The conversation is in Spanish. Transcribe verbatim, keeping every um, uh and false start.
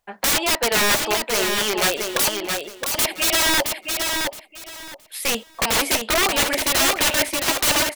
pantalla, pero fue increíble, increíble. Prefiero, prefiero, sí, como dices tú, yo prefiero que recién